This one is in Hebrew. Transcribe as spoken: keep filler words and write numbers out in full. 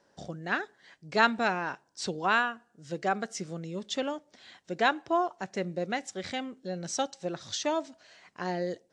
נכונה, גם בצורה וגם בצבעוניות שלו, וגם פה אתם באמת צריכים לנסות ולחשוב על